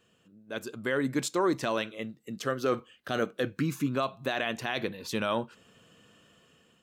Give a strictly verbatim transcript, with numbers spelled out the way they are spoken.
That's very good storytelling in, in terms of kind of beefing up that antagonist, you know?